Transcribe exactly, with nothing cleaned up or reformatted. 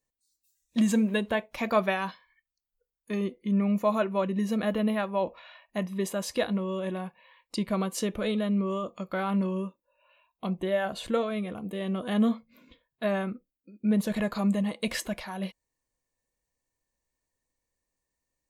ligesom der kan godt være øh, i nogle forhold, hvor det ligesom er denne her, hvor at hvis der sker noget, eller de kommer til på en eller anden måde at gøre noget, om det er slåing, eller om det er noget andet, øh, men så kan der komme den her ekstra kærlighed.